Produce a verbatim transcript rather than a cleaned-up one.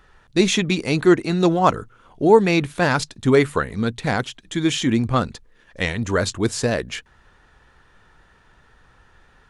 They should be anchored in the water or made fast to a frame attached to the shooting punt and dressed with sedge.